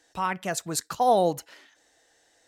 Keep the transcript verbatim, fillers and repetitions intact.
podcast was called